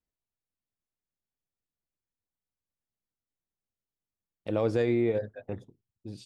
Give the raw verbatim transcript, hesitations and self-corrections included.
اللي هو زي